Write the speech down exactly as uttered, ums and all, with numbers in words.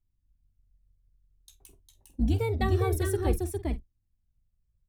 Gidan ɗan Hausa suka